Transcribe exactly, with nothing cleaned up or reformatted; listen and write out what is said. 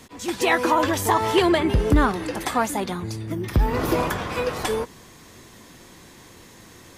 You dare call yourself human? No, of course I don't.